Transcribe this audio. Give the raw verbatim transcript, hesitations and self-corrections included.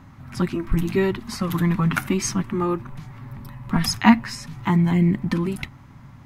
It's looking pretty good. So we're going to go into face select mode, press X, and then delete.